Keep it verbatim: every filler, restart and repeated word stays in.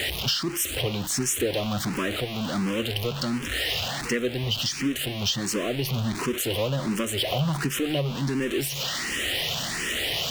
Schutzpolizist, der da mal vorbeikommt und ermordet wird dann. Der wird nämlich gespielt von Michelle Soavis, noch eine kurze Rolle. Und was ich auch noch gefunden habe im Internet ist,